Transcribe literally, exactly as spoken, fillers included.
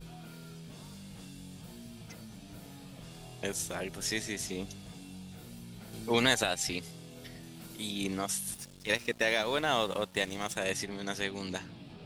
Exacto, sí, sí, sí. Una es así. Y no, s- ¿quieres que te haga una o, o te animas a decirme una segunda?